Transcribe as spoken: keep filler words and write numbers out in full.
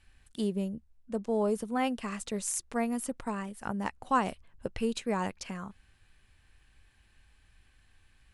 Evening, the boys of Lancaster sprang a surprise on that quiet but patriotic town.